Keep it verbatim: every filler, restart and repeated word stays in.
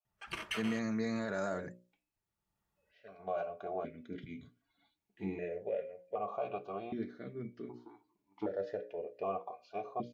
bien, bien, bien agradable. Bueno, qué bueno, qué rico. Y eh, bueno, bueno, Jairo, te voy a ir dejando entonces. Muchas gracias por todos los consejos.